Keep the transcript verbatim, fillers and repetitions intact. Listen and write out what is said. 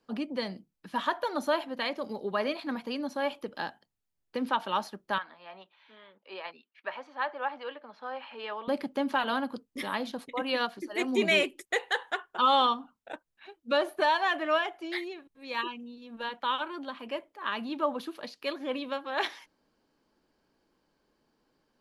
جدا. فحتى النصايح بتاعتهم، وبعدين احنا محتاجين نصايح تبقى تنفع في العصر بتاعنا يعني. مم. يعني بحس ساعات الواحد يقول لك نصايح هي والله كانت تنفع لو انا كنت عايشه في قريه في سلام وهدوء. الستينات. اه بس انا دلوقتي يعني بتعرض لحاجات عجيبه وبشوف اشكال غريبه ف